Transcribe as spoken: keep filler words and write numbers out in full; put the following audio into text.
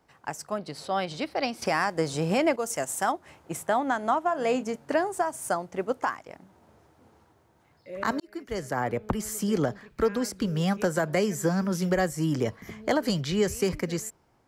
As condições diferenciadas de renegociação estão na nova lei de transação tributária. A microempresária Priscila produz pimentas há dez anos em Brasília. Ela vendia cerca de